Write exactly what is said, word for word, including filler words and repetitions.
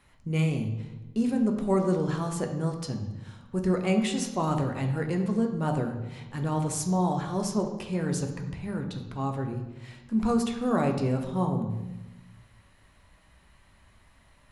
Nay, even the poor little house at Milton, with her anxious father and her invalid mother and all the small household cares of comparative poverty, composed her idea of home.